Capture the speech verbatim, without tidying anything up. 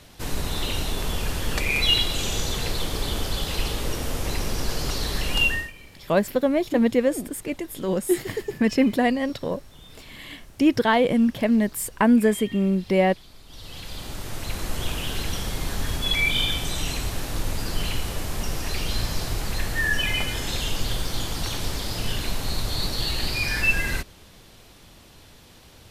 Ich räuspere mich, damit ihr wisst, es geht jetzt los mit dem kleinen Intro. Die drei in Chemnitz Ansässigen der